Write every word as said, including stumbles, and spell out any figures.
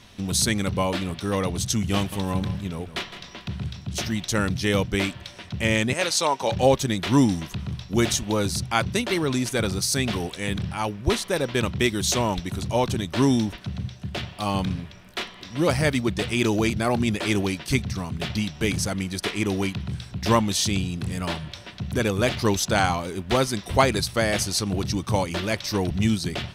He was singing about, you know, a girl that was too young for him, you know, street term jailbait. And they had a song called Alternate Groove, which was, I think they released that as a single, and I wish that had been a bigger song, because Alternate Groove, um, real heavy with the eight oh eight, and I don't mean the eight oh eight kick drum, the deep bass, I mean just the eight oh eight drum machine, and um, that electro style. It wasn't quite as fast as some of what you would call electro music.